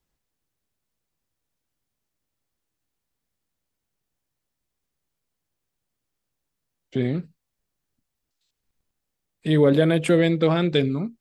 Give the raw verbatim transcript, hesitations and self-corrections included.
Sí. Igual ya han hecho eventos antes, ¿no?